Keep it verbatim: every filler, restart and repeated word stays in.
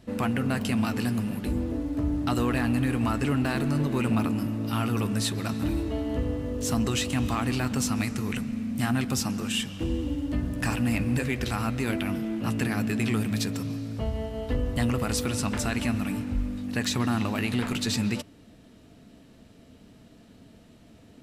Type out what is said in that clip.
പണ്ടുണ്ടാക്കിയ മതിലങ്ങ് മൂടി. അതോടെ അങ്ങനെ ഒരു മതിലുണ്ടായിരുന്നെന്ന് പോലും മറന്ന് ആളുകൾ ഒന്നിച്ചു കൂടാൻ തുടങ്ങി. സന്തോഷിക്കാൻ പാടില്ലാത്ത സമയത്ത് പോലും ഞാനല്പം സന്തോഷിച്ചു. കാരണം എൻ്റെ വീട്ടിൽ ആദ്യമായിട്ടാണ് അത്രയും അതിഥികൾ ഒരുമിച്ചെത്തുന്നത്. ഞങ്ങൾ പരസ്പരം സംസാരിക്കാൻ തുടങ്ങി. രക്ഷപ്പെടാനുള്ള വഴികളെക്കുറിച്ച് ചിന്തിക്കും.